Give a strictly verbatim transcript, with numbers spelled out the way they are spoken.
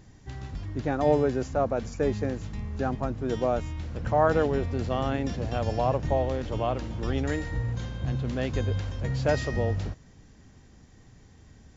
You can always just stop at the stations, jump onto the bus. The corridor was designed to have a lot of foliage, a lot of greenery, and to make it accessible to